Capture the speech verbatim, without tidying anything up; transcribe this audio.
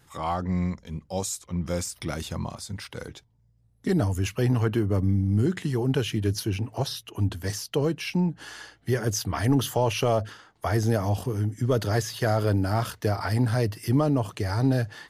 Fragen in Ost und West gleichermaßen stellt. Genau, wir sprechen heute über mögliche Unterschiede zwischen Ost- und Westdeutschen. Wir als Meinungsforscher weisen ja auch über dreißig Jahre nach der Einheit immer noch gerne